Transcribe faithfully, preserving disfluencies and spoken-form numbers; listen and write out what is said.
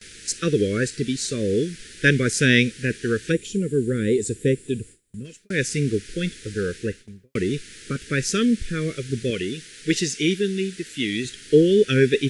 otherwise to be solved than by saying that the reflection of a ray is affected not by a single point of the reflecting body, but by some power of the body which is evenly diffused all over its